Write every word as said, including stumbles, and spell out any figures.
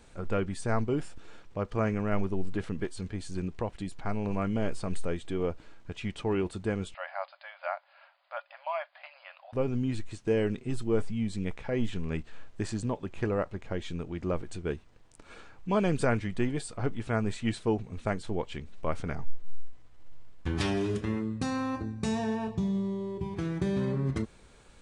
Adobe Sound Booth by playing around with all the different bits and pieces in the properties panel, and I may at some stage do a, a tutorial to demonstrate how to do that. But in my opinion, although the music is there and is worth using occasionally, this is not the killer application that we'd love it to be. My name's Andrew Devis. I hope you found this useful, and thanks for watching. Bye for now.